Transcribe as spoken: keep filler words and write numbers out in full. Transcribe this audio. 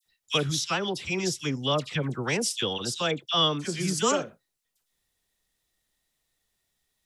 but who simultaneously love Kevin Durant still. And it's like, um, he's, he's not.